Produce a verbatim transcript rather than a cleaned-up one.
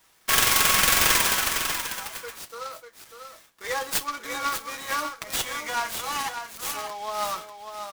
Fixed up, fixed up. But yeah, I just want to do that video and show you guys that. So, uh,